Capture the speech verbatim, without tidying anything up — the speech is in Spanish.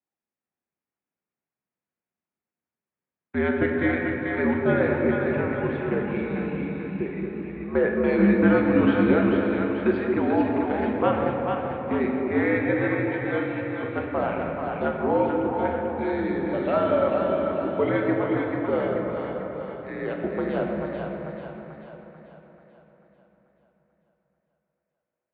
Fíjate que me gusta escuchar música y me, me brinda la curiosidad decir que vos tocas más, que género musical tocas más, rock, tocas balada, ¿cuál es el que más te gusta acompañar?